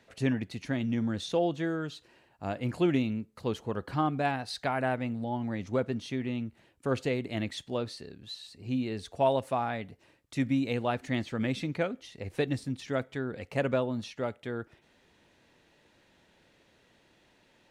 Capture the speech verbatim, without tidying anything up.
Opportunity to train numerous soldiers, uh, including close quarter combat, skydiving, long-range weapon shooting, first aid, and explosives. He is qualified to be a life transformation coach, a fitness instructor, a kettlebell instructor.